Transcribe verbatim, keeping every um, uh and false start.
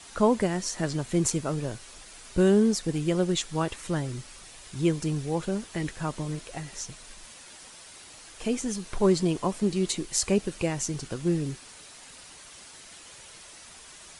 Coal gas has an offensive odour, burns with a yellowish-white flame, yielding water and carbonic acid. Cases of poisoning often due to escape of gas into the room.